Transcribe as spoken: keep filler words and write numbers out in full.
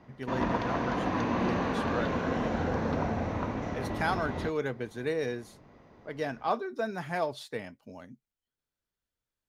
manipulate the numbers and be able to spread them. As counterintuitive as it is, again, other than the health standpoint,